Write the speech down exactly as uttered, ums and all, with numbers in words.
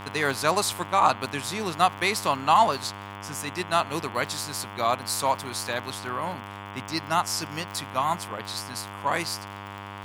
that they are zealous for God, but their zeal is not based on knowledge, since they did not know the righteousness of God and sought to establish their own. They did not submit to God's righteousness. Christ